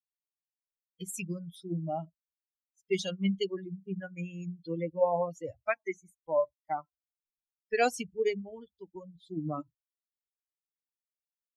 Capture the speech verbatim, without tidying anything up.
e si consuma, specialmente con l'inquinamento, le cose, a parte si sporca, però si pure molto consuma.